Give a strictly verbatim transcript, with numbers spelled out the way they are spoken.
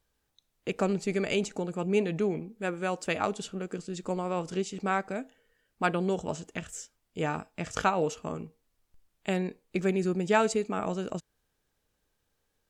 Ik kan natuurlijk in mijn eentje kon ik wat minder doen. We hebben wel twee auto's gelukkig, dus ik kon al wel wat ritjes maken. Maar dan nog was het echt, ja, echt chaos gewoon. En ik weet niet hoe het met jou zit, maar altijd als